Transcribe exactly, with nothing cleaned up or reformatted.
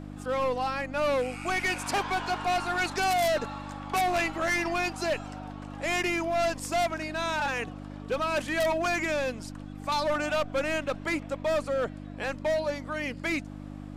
Throw line, no. Wiggins tip at the buzzer is good. Bowling Green wins it. eighty-one seventy-nine. DiMaggio Wiggins followed it up and in to beat the buzzer, and Bowling Green beat